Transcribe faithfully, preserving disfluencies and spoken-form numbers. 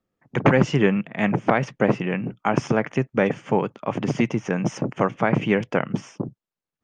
The President and Vice-President are selected by vote of the citizens for five-year terms.